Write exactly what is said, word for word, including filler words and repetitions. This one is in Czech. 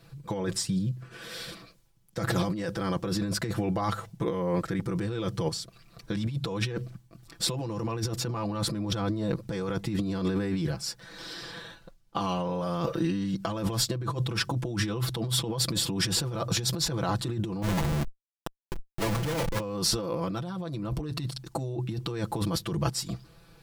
koalicí, tak hlavně teda na prezidentských volbách, které proběhly letos, líbí to, že slovo normalizace má u nás mimořádně pejorativní, hanlivý výraz. Ale, ale vlastně bych ho trošku použil v tom slova smyslu, že, se vrá, že jsme se vrátili do normálu. S nadáváním na politiku je to jako s masturbací.